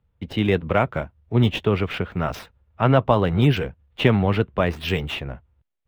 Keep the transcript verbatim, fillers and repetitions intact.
пяти лет брака, уничтоживших нас, она пала ниже, чем может пасть женщина.